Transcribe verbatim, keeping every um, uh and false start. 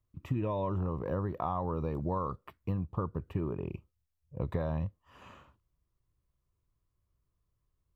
two dollars of every hour they work in perpetuity. Okay?